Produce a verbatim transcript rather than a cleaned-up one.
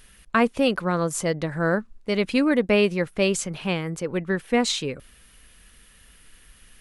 I think, Ronald said to her, that if you were to bathe your face and hands, it would refresh you.